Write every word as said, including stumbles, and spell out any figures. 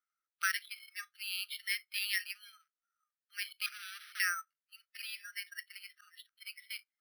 para que esse meu cliente, né, tenha ali um, uma experiência incrível dentro daquele restaurante. Então, teria que ser